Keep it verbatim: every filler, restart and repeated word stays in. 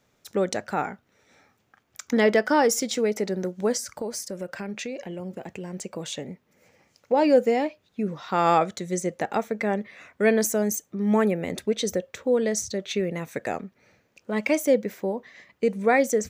explore Dakar. Now, Dakar is situated on the west coast of the country along the Atlantic Ocean. While you're there, you have to visit the African Renaissance Monument, which is the tallest statue in Africa. Like I said before, it rises